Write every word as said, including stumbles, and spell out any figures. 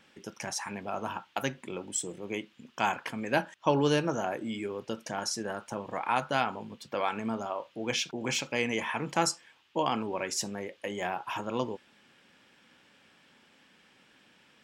dadkaas xanibaadaha adag lagu soo rogay qaar kamid ah howlwadeenada iyo dadka sida tabarucaada ama mutadawacnimada uga uga shaqeynaya xaruntaas oo aan wareysanay ayaa hadaladu